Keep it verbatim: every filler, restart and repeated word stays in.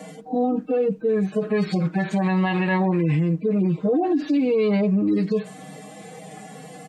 junto y pues resulta que a la madre era un agente y le dijo, bueno, sí, entonces